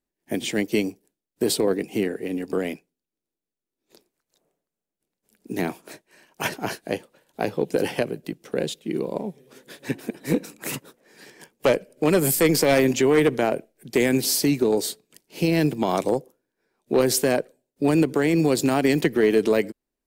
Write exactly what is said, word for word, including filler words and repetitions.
and shrinking this organ here in your brain. Now, I, I, I hope that I haven't depressed you all. But one of the things that I enjoyed about Dan Siegel's hand model was that when the brain was not integrated like